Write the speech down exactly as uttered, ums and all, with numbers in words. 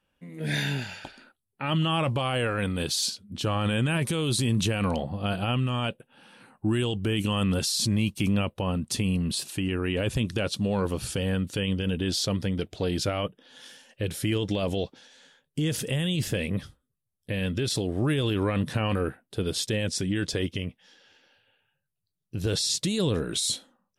I'm not a buyer in this, John, and that goes in general. I, I'm not real big on the sneaking up on teams theory. I think that's more of a fan thing than it is something that plays out at field level. If anything, and this will really run counter to the stance that you're taking, the Steelers